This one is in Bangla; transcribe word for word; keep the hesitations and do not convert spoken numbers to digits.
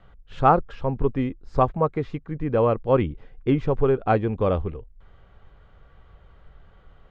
সার্ক সম্প্রতি সাফমাকে স্বীকৃতি দেওয়ার পরই এই সফরের আয়োজন করা হলো।